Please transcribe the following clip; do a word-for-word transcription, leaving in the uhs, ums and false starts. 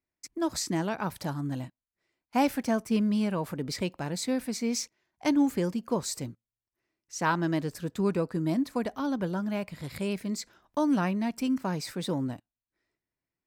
nog sneller af te handelen. Hij vertelt Tim meer over de beschikbare services en hoeveel die kosten. Samen met het retourdocument worden alle belangrijke gegevens online naar Thinkwise verzonden.